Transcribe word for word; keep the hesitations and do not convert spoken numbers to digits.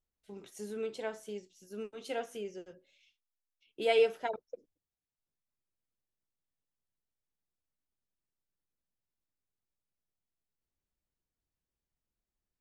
Tipo, preciso muito tirar o siso, preciso muito tirar o siso. E aí eu ficava,